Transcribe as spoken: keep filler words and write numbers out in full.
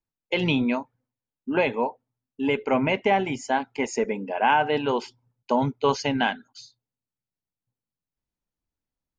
El niño, luego, le promete a Lisa que se vengará de los tontos enanos.